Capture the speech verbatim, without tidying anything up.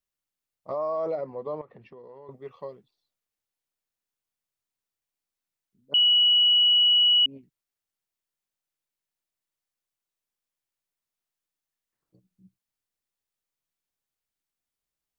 اه لا، الموضوع ما كانش هو كبير خالص. مم.